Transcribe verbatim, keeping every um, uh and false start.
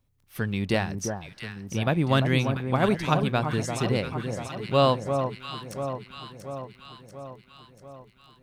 for new dads. And you might be wondering, why are we talking about this today? Well,